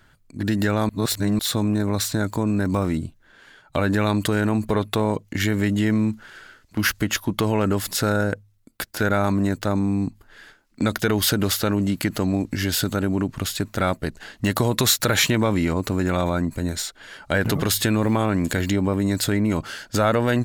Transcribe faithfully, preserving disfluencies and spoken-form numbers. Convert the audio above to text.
kdy dělám to stejné, co mě vlastně jako nebaví. Ale dělám to jenom proto, že vidím tu špičku toho ledovce, která mě tam, na kterou se dostanu díky tomu, že se tady budu prostě trápit. Někoho to strašně baví, jo, to vydělávání peněz. A je to jo. prostě normální, každý baví něco jiného. Zároveň